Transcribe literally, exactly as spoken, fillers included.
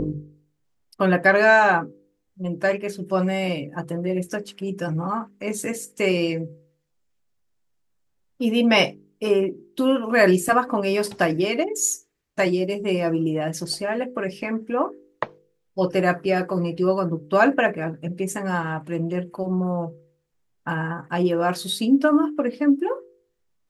con la carga mental que supone atender estos chiquitos, ¿no? Es este, y dime, eh, ¿tú realizabas con ellos talleres, talleres de habilidades sociales, por ejemplo, o terapia cognitivo-conductual para que a- empiezan a aprender cómo a, a llevar sus síntomas, por ejemplo?